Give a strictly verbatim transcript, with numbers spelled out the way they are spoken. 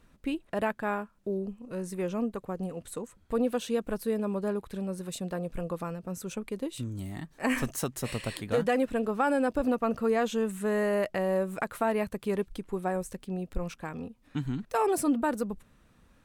pi raka u zwierząt, dokładnie u psów, ponieważ ja pracuję na modelu, który nazywa się danie pręgowane. Pan słyszał kiedyś? Nie. Co, co, co to takiego? Danie pręgowane na pewno pan kojarzy w, w akwariach, takie rybki pływają z takimi prążkami. Mhm. To one są bardzo